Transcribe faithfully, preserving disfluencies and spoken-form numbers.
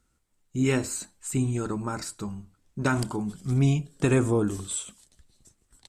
Jes, sinjoro Marston, dankon, mi tre volus.